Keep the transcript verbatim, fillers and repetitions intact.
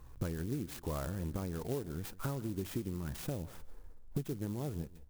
By your leave, Squire, and by your orders, I'll do the shooting myself. Which of them was it?